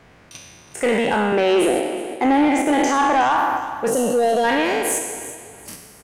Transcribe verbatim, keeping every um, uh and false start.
It's gonna be amazing. And then you're just gonna top it off with some grilled onions.